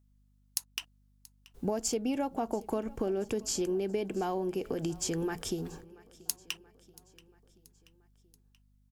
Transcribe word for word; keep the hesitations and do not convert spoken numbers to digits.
Boche biro kwako kor polo to chieng' ne bed maonge odiechieng' makiny.